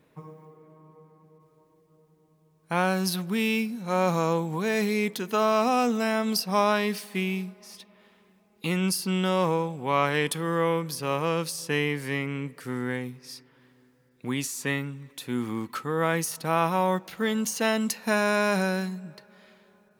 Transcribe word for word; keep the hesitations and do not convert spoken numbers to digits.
As we await the Lamb's high feast, in snow-white robes of saving grace, we sing to Christ our Prince and Head,